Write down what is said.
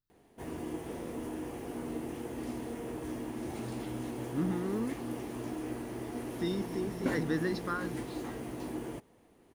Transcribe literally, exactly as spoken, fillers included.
Uhum. Sim, sim, sim. Às vezes eles fazem.